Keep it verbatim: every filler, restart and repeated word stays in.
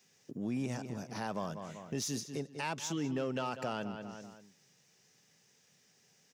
we ha have on. This is an absolutely no knock on